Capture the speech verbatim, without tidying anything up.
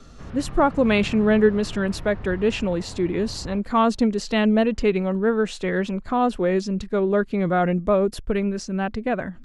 This proclamation rendered Mister Inspector additionally studious, and caused him to stand meditating on river stairs and causeways and to go lurking about in boats, putting this and that together.